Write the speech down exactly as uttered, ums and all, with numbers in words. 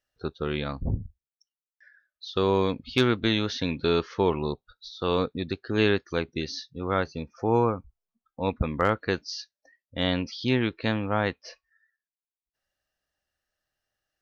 tutorial. So here we'll be using the for loop. So you declare it like this. You write in for, open brackets, and here you can write